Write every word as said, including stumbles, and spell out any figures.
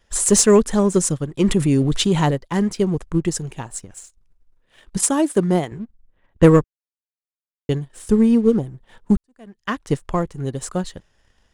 Cicero tells us of an interview which he had at Antium with Brutus and Cassius. Besides the men, there were three women who took an active part in the discussion.